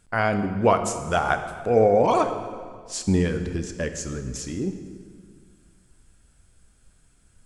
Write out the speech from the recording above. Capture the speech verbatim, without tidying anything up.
"And what's that for?" sneered His Excellency.